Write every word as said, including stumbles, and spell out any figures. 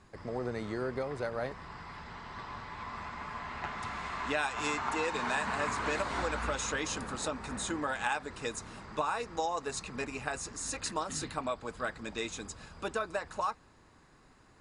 Like more than a year ago, is that right? Yeah, it did, and that has been a point of frustration for some consumer advocates. By law, this committee has six months to come up with recommendations. But, Doug, that clock